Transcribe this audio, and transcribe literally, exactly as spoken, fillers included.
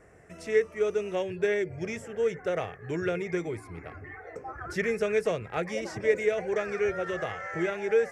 위치에 뛰어든 가운데 무리수도 잇따라 논란이 되고 있습니다. 지린성에선 아기 시베리아 호랑이를 가져다 고양이를